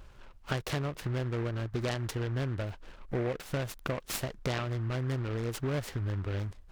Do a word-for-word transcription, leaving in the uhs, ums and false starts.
I cannot remember when I began to remember, or what first got set down in my memory as worth remembering.